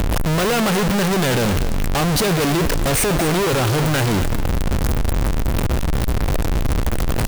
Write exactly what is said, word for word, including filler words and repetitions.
मला माहित नाही मॅडम, आमच्या गल्लीत असं कोणी राहत नाही.